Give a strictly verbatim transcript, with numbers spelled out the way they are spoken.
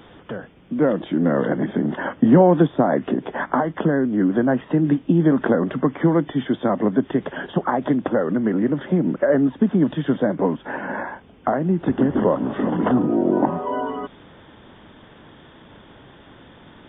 Don't you know anything? You're the sidekick. I clone you, then I send the evil clone to procure a tissue sample of the tick so I can clone a million of him. And speaking of tissue samples, I need to get one from you.